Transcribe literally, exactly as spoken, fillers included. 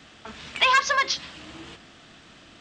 They have so much